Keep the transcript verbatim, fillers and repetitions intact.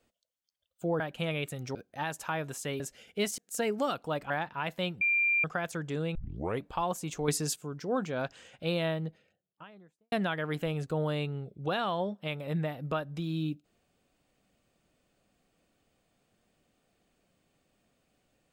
for candidates in Georgia, as tie of the state, is, is to say, look, like, I, I think Democrats are doing great policy choices for Georgia, and I understand not everything's going well, and, and that, but the